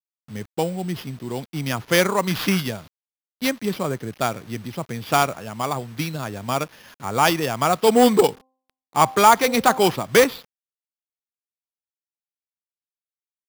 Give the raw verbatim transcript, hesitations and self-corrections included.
me pongo mi cinturón y me aferro a mi silla. Y empiezo a decretar, y empiezo a pensar, a llamar a las ondinas, a llamar al aire, a llamar a todo mundo. Aplaquen esta cosa, ¿ves?